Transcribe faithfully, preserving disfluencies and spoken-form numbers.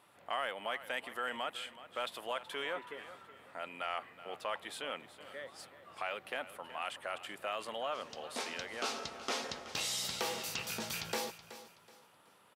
All right, well, Mike, thank you very much. Best of luck to you. And uh, we'll talk to you soon. Okay. Pilot Kent from Oshkosh two thousand eleven. We'll see you again.